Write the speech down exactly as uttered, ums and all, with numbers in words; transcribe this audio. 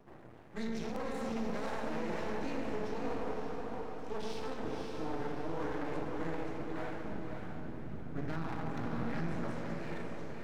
Rejoice in God and be rejoiced, for surely for the glory of the great God, regardless of the ancestors.